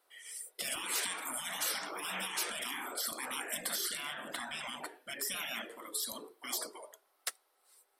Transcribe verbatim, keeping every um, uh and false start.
Die Laufstätten wurden schon ein Jahr später zu einer industriellen Unternehmung mit Serienproduktion ausgebaut.